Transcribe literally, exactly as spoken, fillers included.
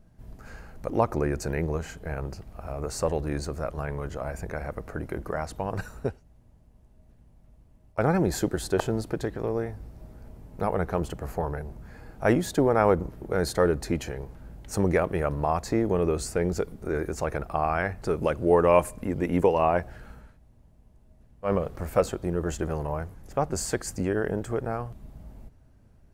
But luckily it's in English, and uh, the subtleties of that language I think I have a pretty good grasp on. I don't have any superstitions particularly, not when it comes to performing. I used to when I, would, when I started teaching. Someone got me a mati, one of those things that it's like an eye to like ward off the evil eye. I'm a professor at the University of Illinois. It's about the sixth year into it now.